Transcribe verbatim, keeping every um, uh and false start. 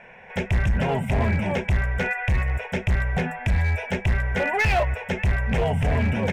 No voodoo. For real. No voodoo.